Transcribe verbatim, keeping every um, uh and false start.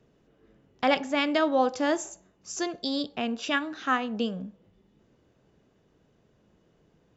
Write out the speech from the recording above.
Alexander Wolters, Sun Yee and Chiang Hai Ding.